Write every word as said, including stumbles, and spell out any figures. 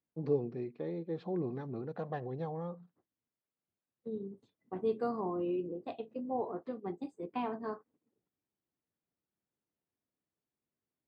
Thông thường thì cái cái số lượng nam nữ nó cân bằng với nhau đó. Ừm, vậy thì cơ hội để cho em cái mô ở trường mình chắc sẽ cao hơn.